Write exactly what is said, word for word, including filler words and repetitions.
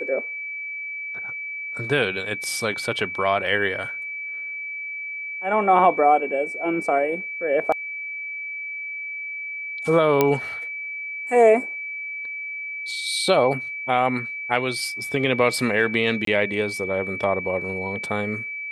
to do. Dude, it's like such a broad area. I don't know how broad it is. I'm sorry for if I. Hello. Hey, So, um, I was thinking about some Airbnb ideas that I haven't thought about in a long time.